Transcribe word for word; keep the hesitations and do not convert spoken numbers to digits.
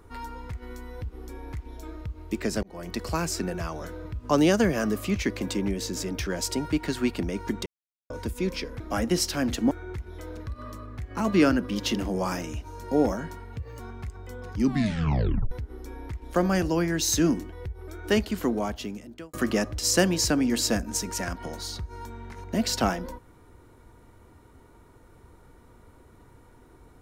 because I'm going to class in an hour. On the other hand, the future continuous is interesting because we can make predictions about the future. By this time tomorrow, I'll be on a beach in Hawaii, or you'll be from my lawyer soon. Thank you for watching, and don't forget to send me some of your sentence examples. Next time.